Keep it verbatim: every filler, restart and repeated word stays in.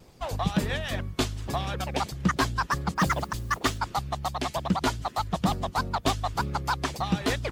Oh, yeah. Oh, no.